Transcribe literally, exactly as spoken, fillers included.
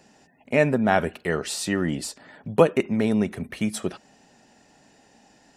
and the Mavic Air series, but it mainly competes with